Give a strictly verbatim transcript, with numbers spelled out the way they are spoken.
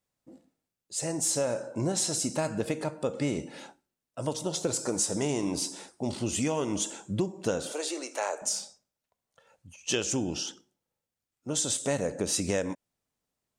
sense necessitat de fer cap paper amb els nostres cansaments, confusions, dubtes, fragilitats. Jesús no s'espera que siguem